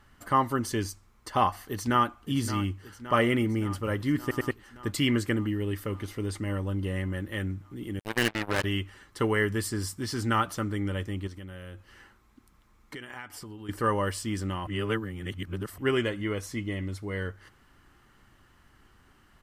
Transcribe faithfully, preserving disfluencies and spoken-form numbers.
conference is tough. It's not easy it's not, it's not, by any means, not, but I do think not, the team is going to be really focused for this Maryland game, and, and you know they're going to be ready to where this is this is not something that I think is going to going to absolutely throw our season off. Really, that U S C game is where